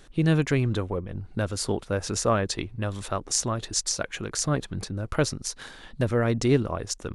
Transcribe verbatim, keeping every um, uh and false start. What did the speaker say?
He never dreamed of women, never sought their society, never felt the slightest sexual excitement in their presence, never idealized them,